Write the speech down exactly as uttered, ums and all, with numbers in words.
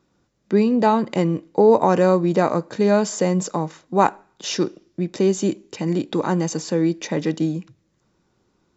bringing down an old order without a clear sense of what should replace it can lead to unnecessary tragedy